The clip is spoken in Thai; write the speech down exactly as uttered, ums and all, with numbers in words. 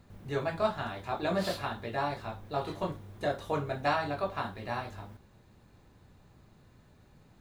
เดี๋ยวมันก็หายครับแล้วมันจะผ่านไปได้ครับเราทุกคนจะทนมันได้แล้วก็ผ่านไปได้ครับ